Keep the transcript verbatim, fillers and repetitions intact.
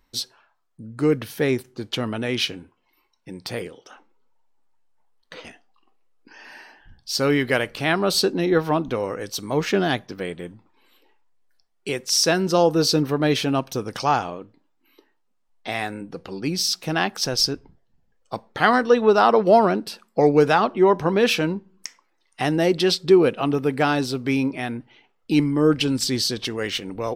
good faith determination entailed. So you've got a camera sitting at your front door. It's motion activated. It sends all this information up to the cloud, and the police can access it, apparently without a warrant or without your permission, and they just do it under the guise of being an emergency situation. Well,